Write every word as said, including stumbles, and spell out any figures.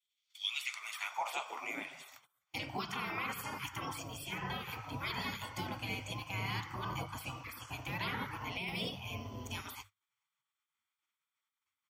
Diagnóstico nuestra corta por niveles. El cuatro de marzo estamos iniciando en primaria y todo lo que tiene que ver con educación básica integrada con el E B I en, digamos,